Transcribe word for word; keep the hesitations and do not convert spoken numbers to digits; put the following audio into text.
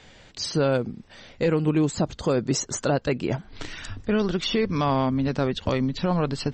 ეროვნული უსაფრთხოების სტრატეგია. პირველ რიგში მინდა დავიწყო იმით, რომ როდესაც